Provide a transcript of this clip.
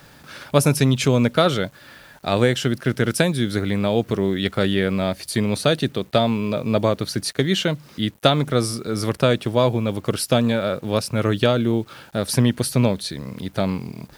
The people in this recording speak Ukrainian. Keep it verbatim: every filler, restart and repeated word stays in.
Власне, це нічого не каже, але якщо відкрити рецензію взагалі на оперу, яка є на офіційному сайті, то там набагато все цікавіше. І там якраз звертають увагу на використання, власне, роялю в самій постановці. І там